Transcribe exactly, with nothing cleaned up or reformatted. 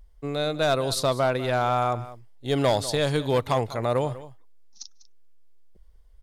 lära oss att välja gymnasiet. Hur går tankarna då?